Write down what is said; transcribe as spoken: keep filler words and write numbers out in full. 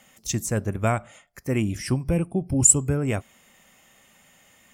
třicet dva, který v Šumperku působil jako